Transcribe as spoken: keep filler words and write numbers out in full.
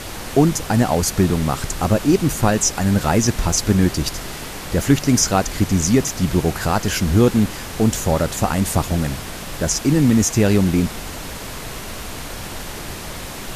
und eine Ausbildung macht, aber ebenfalls einen Reisepass benötigt. Der Flüchtlingsrat kritisiert die bürokratischen Hürden und fordert Vereinfachungen. Das Innenministerium lehnt